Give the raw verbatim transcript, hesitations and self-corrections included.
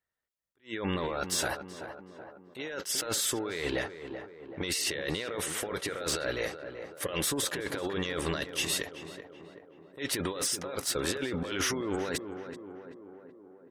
приемного отца и отца Суэля, миссионеров в форте Розалия, французская колония в Натчисе. Эти два старца взяли большую власть